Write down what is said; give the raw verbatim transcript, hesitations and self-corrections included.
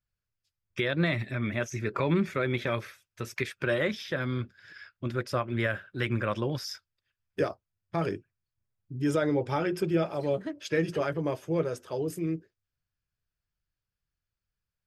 Gerne, ähm, herzlich willkommen. Freue mich auf das Gespräch, ähm, und würde sagen, wir legen gerade los. Ja, Pari. Wir sagen immer Pari zu dir, aber stell dich doch einfach mal vor, dass draußen